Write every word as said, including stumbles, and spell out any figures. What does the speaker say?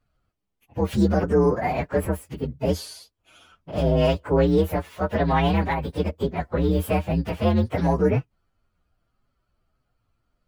وفي برضو آه، قصص بتبقاش آه، كويسة في فترة معينة، بعد كده بتبقى كويسة. فانت فاهم انت الموضوع ده؟